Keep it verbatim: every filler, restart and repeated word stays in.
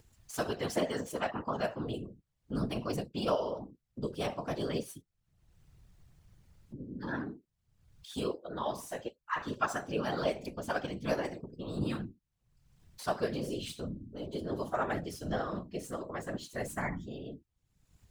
Só que eu tenho certeza que você vai concordar comigo. Não tem coisa pior do que a época de Lacey. Ah, que eu, nossa, que, aqui passa trio elétrico, sabe aquele trio elétrico pequenininho? Só que eu desisto. Eu disse, não vou falar mais disso não, porque senão eu vou começar a me estressar aqui.